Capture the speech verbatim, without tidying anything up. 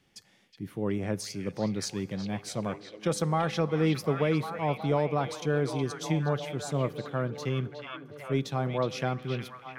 before he heads to the Bundesliga next summer. Justin Marshall believes the weight of the All Blacks jersey is too much for some of the current team. The three-time world champions